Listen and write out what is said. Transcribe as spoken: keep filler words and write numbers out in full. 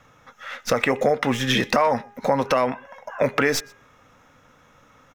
Só que eu compro o digital quando tá um preço